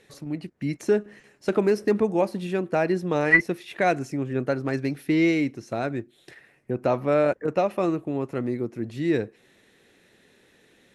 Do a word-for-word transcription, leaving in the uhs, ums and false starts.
gosto muito de pizza, só que ao mesmo tempo eu gosto de jantares mais sofisticados, assim, uns jantares mais bem feitos, sabe? Eu tava, eu tava falando com outro amigo outro dia.